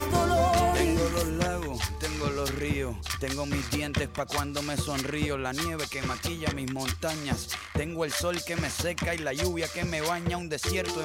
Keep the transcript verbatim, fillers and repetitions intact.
Tengo los lagos, tengo los ríos, tengo mis dientes pa' cuando me sonrío, la nieve que maquilla mis montañas, tengo el sol que me seca y la lluvia que me baña, un desierto